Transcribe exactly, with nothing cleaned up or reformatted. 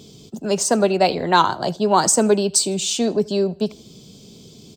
like somebody that you're not. Like you want somebody to shoot with you because